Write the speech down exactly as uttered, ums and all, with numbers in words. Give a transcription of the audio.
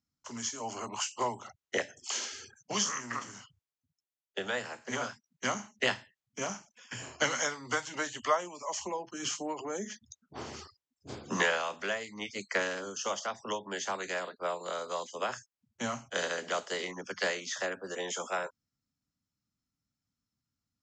commissie over hebben gesproken. Ja. Hoe is het nu met u? In mij gaat prima. Ja? Ja? Ja. ja? En, en bent u een beetje blij hoe het afgelopen is vorige week? Nou, blij niet. Ik, uh, zoals het afgelopen is, had ik eigenlijk wel, uh, wel verwacht. Ja. Uh, dat de ene partij scherper erin zou gaan.